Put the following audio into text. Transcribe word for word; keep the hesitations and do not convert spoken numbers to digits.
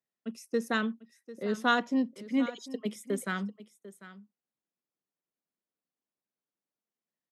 istesem, eee, saatin tipini değiştirmek istesem